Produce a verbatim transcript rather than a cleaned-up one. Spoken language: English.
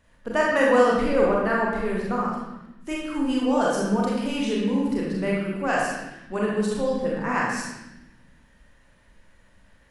But that may well appear what now appears not. Think who he was and what occasion moved him to make request when it was told him, ask.